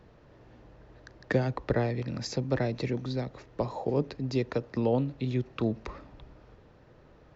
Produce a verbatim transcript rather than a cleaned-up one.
как правильно собрать рюкзак в поход декатлон ютуб